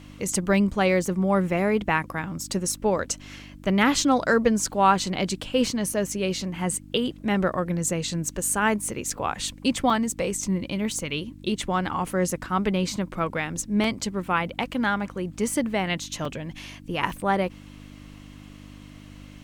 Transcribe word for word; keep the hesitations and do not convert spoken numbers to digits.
is to bring players of more varied backgrounds to the sport. The National Urban Squash and Education Association has eight member organizations besides City Squash. Each one is based in an inner city. Each one offers a combination of programs meant to provide economically disadvantaged children the athletic